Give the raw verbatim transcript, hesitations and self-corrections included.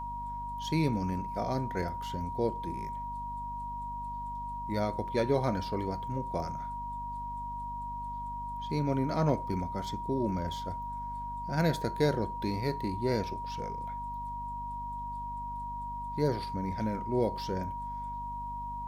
Simonin ja Andreaksen kotiin. Jaakob ja Johannes olivat mukana. Simonin anoppi makasi kuumeessa ja hänestä kerrottiin heti Jeesukselle. Jeesus meni hänen luokseen